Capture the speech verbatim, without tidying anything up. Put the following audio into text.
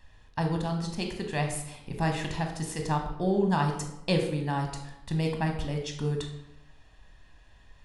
I would undertake the dress if I should have to sit up all night, every night, to make my pledge good.